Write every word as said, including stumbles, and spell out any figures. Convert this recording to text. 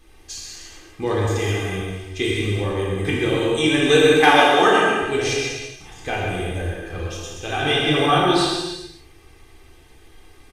Morgan Stanley, J P Morgan. You could go even live in California, which has got to be a better coast. I mean, you know, when I was